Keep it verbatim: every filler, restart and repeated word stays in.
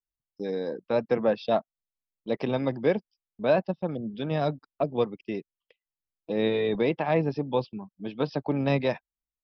آه، تلات ارباع الشعب. لكن لما كبرت بدات افهم ان الدنيا أج- اكبر بكتير. آه، بقيت عايز اسيب بصمه، مش بس اكون ناجح